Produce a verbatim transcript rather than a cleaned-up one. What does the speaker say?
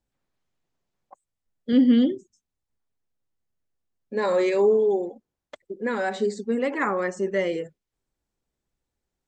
Uhum. Não, eu. Não, eu achei super legal essa ideia.